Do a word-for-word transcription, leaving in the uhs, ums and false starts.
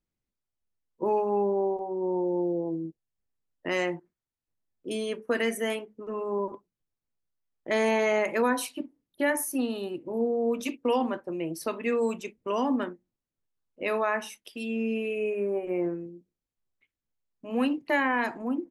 O, é, e, por exemplo, é, eu acho que, que assim, o diploma também, sobre o diploma, eu acho que muita,